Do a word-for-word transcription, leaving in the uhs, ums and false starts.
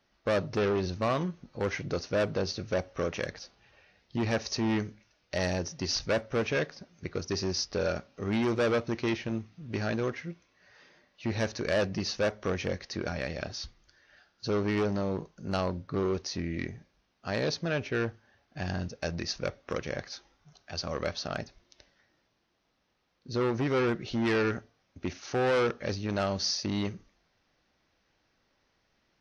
but there is one, orchard dot web, that's the web project. You have to add this web project, because this is the real web application behind Orchard. You have to add this web project to I I S. So we will now, now go to I I S Manager and add this web project as our website. So we were here before, as you now see.